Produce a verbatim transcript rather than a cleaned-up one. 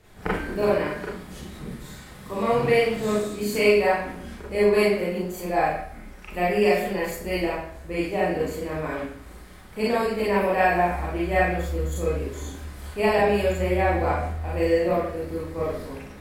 Dona, como un vento xisega, eu vente nin chegar, trarías unha estrela beillándose na man. Que noite enamorada a brillar nos teus ollos, que alabíos de agua alrededor do teu corpo.